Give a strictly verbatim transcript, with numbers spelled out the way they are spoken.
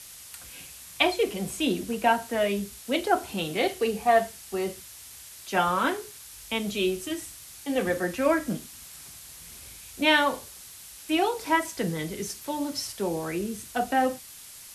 As you can see, we got the window painted. We have with John and Jesus in the River Jordan. Now, the Old Testament is full of stories about